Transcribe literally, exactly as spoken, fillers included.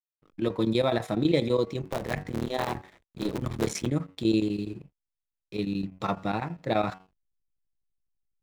lo conlleva la familia. Yo tiempo atrás tenía eh, unos vecinos que el papá trabajaba